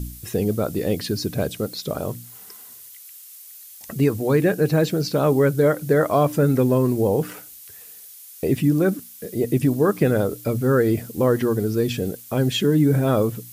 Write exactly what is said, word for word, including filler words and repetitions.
thing about the anxious attachment style. The avoidant attachment style, where they're they're often the lone wolf. If you live, if you work in a, a very large organization, I'm sure you have